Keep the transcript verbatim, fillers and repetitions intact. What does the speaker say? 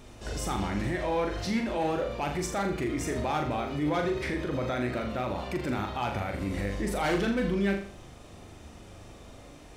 सामान्य है और चीन और पाकिस्तान के इसे बार बार विवादित क्षेत्र बताने का दावा कितना आधारहीन है। इस आयोजन में दुनिया